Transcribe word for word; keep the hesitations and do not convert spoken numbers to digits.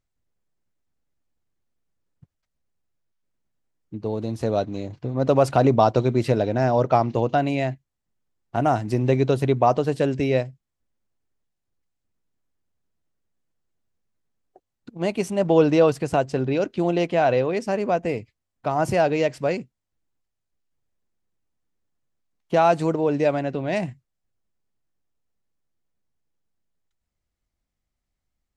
दो दिन से बात नहीं है तो मैं तो बस खाली बातों के पीछे लगना है और काम तो होता नहीं है। है ना, जिंदगी तो सिर्फ बातों से चलती है। तुम्हें किसने बोल दिया उसके साथ चल रही है और क्यों लेके आ रहे हो ये सारी बातें? कहाँ से आ गई एक्स भाई? क्या झूठ बोल दिया मैंने तुम्हें?